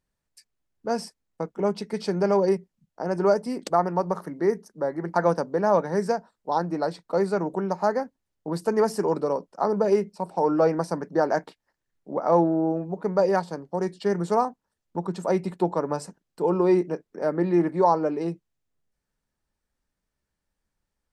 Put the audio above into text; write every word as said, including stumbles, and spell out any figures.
بس فالكلاود كيتشن ده اللي هو ايه، انا دلوقتي بعمل مطبخ في البيت، بجيب الحاجه واتبلها واجهزها، وعندي العيش الكايزر وكل حاجه، ومستني بس الاوردرات. اعمل بقى ايه، صفحه اونلاين مثلا بتبيع الاكل، و- او ممكن بقى ايه عشان الحوار يتشهر بسرعه، ممكن تشوف اي تيك توكر مثلا تقول له ايه، اعمل لي ريفيو على الايه